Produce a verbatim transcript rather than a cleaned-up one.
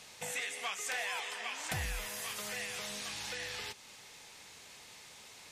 C'est Marcel.